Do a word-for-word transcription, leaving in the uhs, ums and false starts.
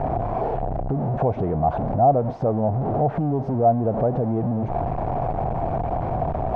Vorschläge machen. Ja, das ist also noch offen sozusagen, wie das weitergeht.